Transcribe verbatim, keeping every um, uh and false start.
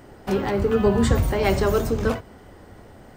आणि तुम्ही बघू शकता याच्यावर सुद्धा